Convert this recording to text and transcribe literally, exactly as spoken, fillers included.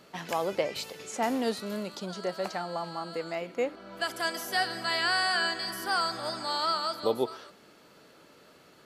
Əhvalı dəyişdi. Sənin özünün ikinci dəfə canlanman deməkdir. Vətəni sevməyən insan olmaz. Və bu